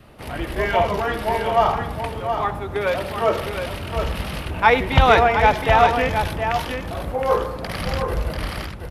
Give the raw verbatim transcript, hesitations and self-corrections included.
How do you feel? So far, so good. That's good. good. How you feeling? You got nostalgic? Of course. Of course.